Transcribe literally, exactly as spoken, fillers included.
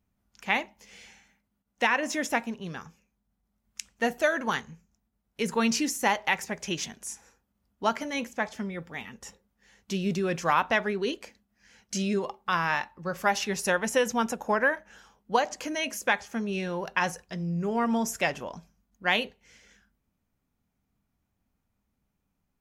Okay. That is your second email. The third one is going to set expectations. What can they expect from your brand? Do you do a drop every week? Do you uh, refresh your services once a quarter? What can they expect from you as a normal schedule, right?